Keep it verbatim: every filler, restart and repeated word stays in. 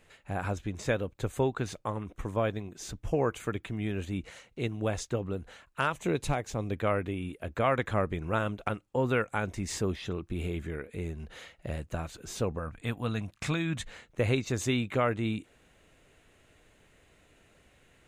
uh, has been set up to focus on providing support for the community in West Dublin after attacks on the Gardaí, a Garda car being rammed and other antisocial behaviour in uh, that suburb. It will include the H S E Gardaí